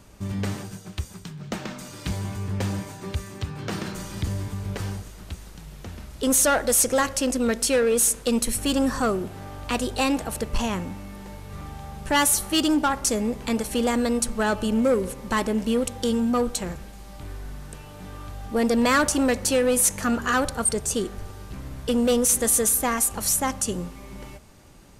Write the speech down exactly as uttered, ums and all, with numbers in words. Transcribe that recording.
Insert the selected materials into feeding hole at the end of the pan. Press feeding button and the filament will be moved by the built-in motor. When the melting materials come out of the tip, it means the success of setting.